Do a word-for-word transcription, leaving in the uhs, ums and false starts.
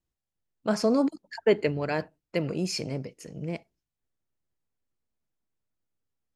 まあ、その分食べてもらってもいいしね、別にね。